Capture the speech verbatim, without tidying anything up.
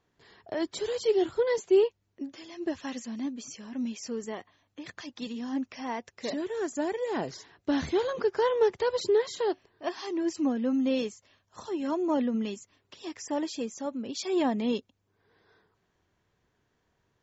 چرا جگرخون هستی؟ دلم به فرزانه بسیار میسوزه. ایقا گریان کد که چرا زرش؟ با خیالم که کار مکتبش نشد. هنوز معلوم نیست. خواهیم معلوم نیست که یک سالش حساب میشه یا نه.